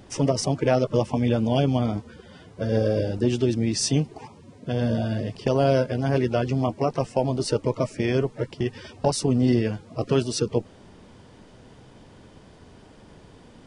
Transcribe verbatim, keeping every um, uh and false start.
Fundação criada pela família Neumann é, desde dois mil e cinco, é, que ela é, na realidade, uma plataforma do setor cafeiro para que possa unir atores do setor